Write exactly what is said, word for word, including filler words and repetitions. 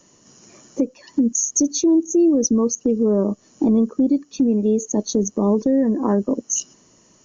The constituency was mostly rural, and included communities such as Balder and Argos.